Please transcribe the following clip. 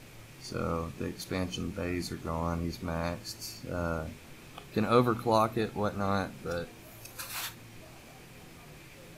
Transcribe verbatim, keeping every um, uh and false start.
So the expansion bays are gone. He's maxed. Uh, can overclock it, whatnot, but